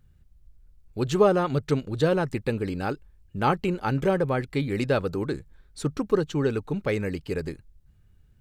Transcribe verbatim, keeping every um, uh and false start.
உஜ்வாலா மற்றும் உஜாலா திட்டங்களினால் நாட்டின் அன்றாட வாழ்க்கை எளிதாவதோடு, சுற்றுப்புறச் சூழலுக்கும் பயனளிக்கிறது.